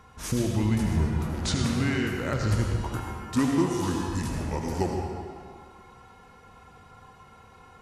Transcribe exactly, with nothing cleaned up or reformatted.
For a believer to live as a hypocrite, delivering people out of the